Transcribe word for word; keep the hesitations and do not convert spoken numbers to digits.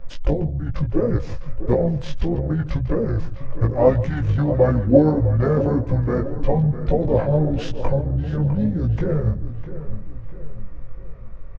Stone me to death, don't stone me to death, and I give you my word never to let Tom Totherhouse come near me again.